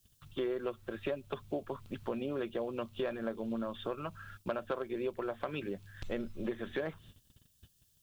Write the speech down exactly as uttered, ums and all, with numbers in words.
que los trescientos cupos disponibles que aún nos quedan en la comuna de Osorno van a ser requeridos por la familia. En deserciones